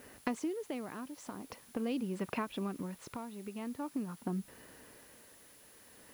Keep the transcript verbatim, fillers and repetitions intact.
As soon as they were out of sight, the ladies of Captain Wentworth's party began talking of them.